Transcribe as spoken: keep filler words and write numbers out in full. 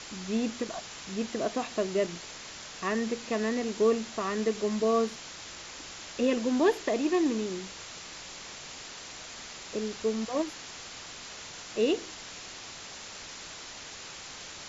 دي بتبقى دي بتبقى تحفة بجد. عندك كمان الجولف، عندك جمباز. هي الجمباز تقريبا منين؟ الجمباز ايه؟